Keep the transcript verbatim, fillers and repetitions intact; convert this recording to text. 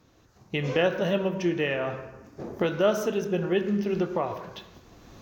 in Bethlehem of Judea, for thus it has been written through the prophet,